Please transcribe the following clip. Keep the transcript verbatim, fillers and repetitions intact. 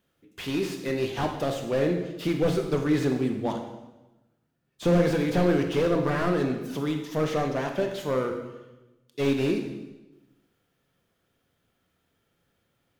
peace and he helped us win, he wasn't the reason we won. So like I said, you tell me it was Jaylen Brown and three first-round draft picks for A D?